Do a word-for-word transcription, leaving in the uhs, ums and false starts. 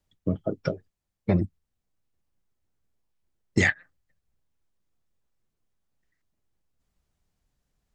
Me falta. Bueno, ya.